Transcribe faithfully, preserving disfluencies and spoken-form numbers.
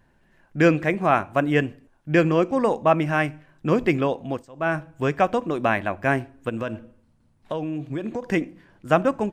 Đường Khánh Hòa - Văn Yên, đường nối quốc lộ ba mươi hai, nối tỉnh lộ một sáu ba với cao tốc Nội Bài - Lào Cai, vân vân. Ông Nguyễn Quốc Thịnh, Giám đốc công